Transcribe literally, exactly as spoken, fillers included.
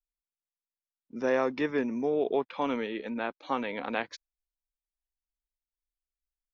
They are given more autonomy in their planning and execution.